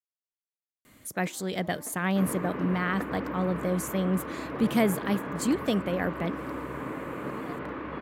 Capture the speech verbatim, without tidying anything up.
especially about science, about math, like all of those things, because I do think they are ben-